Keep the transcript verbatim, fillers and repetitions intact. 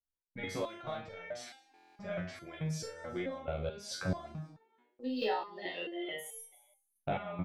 Makes a lot of contact. Tech twins, sir. We all know this. Come on. We all know this. Um,